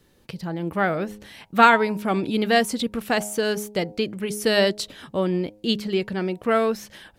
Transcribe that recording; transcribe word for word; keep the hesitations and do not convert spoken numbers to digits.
Italian growth, varying from university professors that did research on Italy economic growth